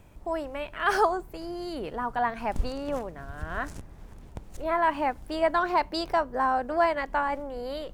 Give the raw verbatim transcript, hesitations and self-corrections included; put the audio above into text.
หุยไม่เอาสิเรากำลังแฮปปี้อยู่นะเนี่ยเราแฮปปี้ก็ต้องแฮปปี้กับเราด้วยนะตอนนี้